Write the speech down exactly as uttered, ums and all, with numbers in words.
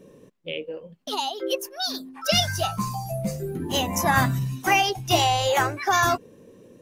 There you go. Hey, it's me, J J. It's a great day on Coke.